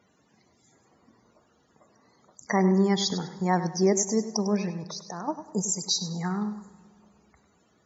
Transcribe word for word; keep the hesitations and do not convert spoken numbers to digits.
Конечно, я в детстве тоже мечтал и сочинял.